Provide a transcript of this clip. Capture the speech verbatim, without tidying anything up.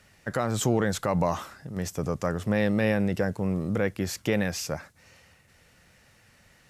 Tämä on se suurin skaba, mistä tota, koska meidän, meidän ikään kuin breakki-skenessä